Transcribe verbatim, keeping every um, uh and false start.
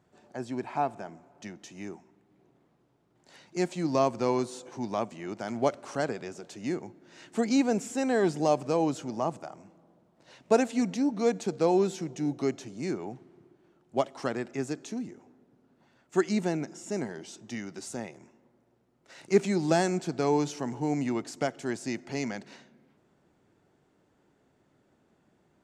as you would have them do to you. If you love those who love you, then what credit is it to you? For even sinners love those who love them. But if you do good to those who do good to you, what credit is it to you? For even sinners do the same. If you lend to those from whom you expect to receive payment,